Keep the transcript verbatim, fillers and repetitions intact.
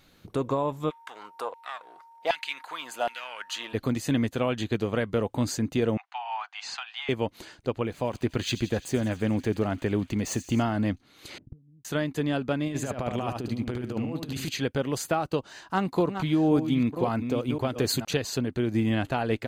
gov punto a u. E anche in Queensland oggi le condizioni meteorologiche dovrebbero consentire un po' di sollievo dopo le forti precipitazioni avvenute durante le ultime settimane. Sir Anthony Albanese ha parlato di un periodo molto difficile per lo Stato, ancor più in quanto, in quanto è successo nel periodo di Natale